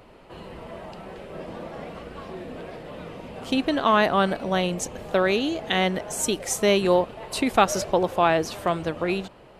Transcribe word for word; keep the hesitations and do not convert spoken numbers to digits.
Keep an eye on lanes three and six. They're your two fastest qualifiers from the region.